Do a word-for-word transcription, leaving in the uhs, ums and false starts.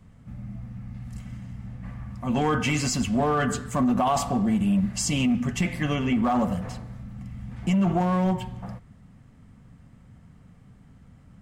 Our Lord Jesus' words from the gospel reading seem particularly relevant. In the world,